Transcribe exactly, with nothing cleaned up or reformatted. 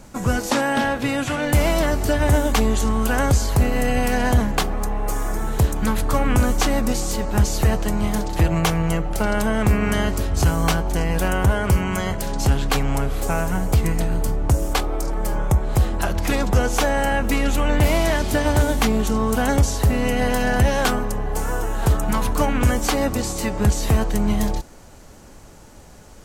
В глаза вижу лето, вижу рассвет, но в комнате без тебя света нет. Верни мне память золотой раны, зажги мой факел. Открыв глаза, вижу лето, вижу рассвет, но в комнате без тебя света нет.